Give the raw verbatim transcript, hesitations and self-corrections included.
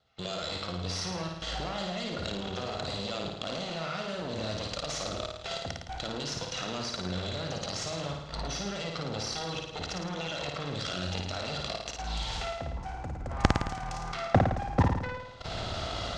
لائقا بالسمة، مع العلم أن بضع أيام قليلة على ولادة أصالة. كم نسبة حماسكم لولادة أصالة؟ وشو رأيكم بالصور؟ اكتبوا لي رأيكم بخانة التعليقات.